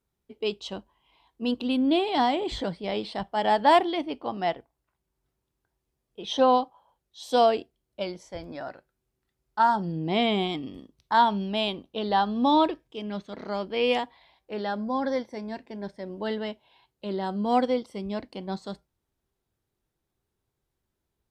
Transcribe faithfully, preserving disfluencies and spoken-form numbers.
pecho. Me incliné a ellos y a ellas para darles de comer. Yo soy el Señor. Amén, amén. El amor que nos rodea, el amor del Señor que nos envuelve, el amor del Señor que nos sostiene.